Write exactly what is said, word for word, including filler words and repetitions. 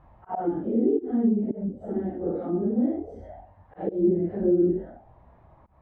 Um, anytime you can sign up for a common list uh, using a code